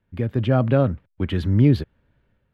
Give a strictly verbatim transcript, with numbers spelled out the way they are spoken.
get the job done, which is music.